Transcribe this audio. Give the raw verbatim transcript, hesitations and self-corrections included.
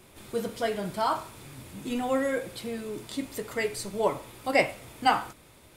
with a plate on top in order to keep the crepes warm. Okay, now